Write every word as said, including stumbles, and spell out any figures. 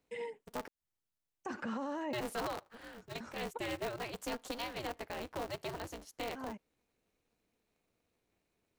高い。そうびっくりして、でも一応記念日だったから行こうねっていう話にして、はい